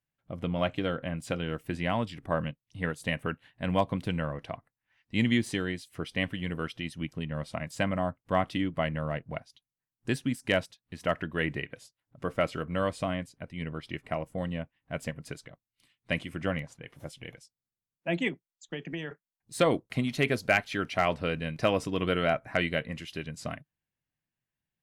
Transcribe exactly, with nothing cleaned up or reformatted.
of the Molecular and Cellular Physiology Department here at Stanford, and welcome to NeuroTalk, the interview series for Stanford University's weekly neuroscience seminar brought to you by Neurite West. This week's guest is Doctor Gray Davis, a professor of neuroscience at the University of California at San Francisco. Thank you for joining us today, Professor Davis. Thank you. It's great to be here. So, can you take us back to your childhood and tell us a little bit about how you got interested in science?